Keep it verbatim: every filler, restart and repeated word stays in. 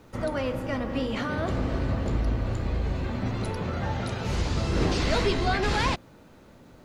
The way it's gonna be, huh? You'll be blown away!